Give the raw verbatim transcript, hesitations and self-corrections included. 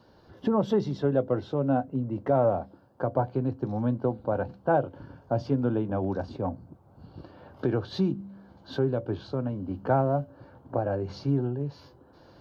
Yo no sé si soy la persona indicada, capaz que en este momento, para estar haciendo la inauguración, pero sí soy la persona indicada para decirles